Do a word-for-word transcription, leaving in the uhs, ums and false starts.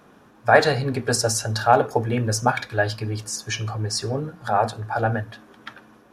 Weiterhin gibt es das zentrale Problem des Machtgleichgewichts zwischen Kommission, Rat und Parlament.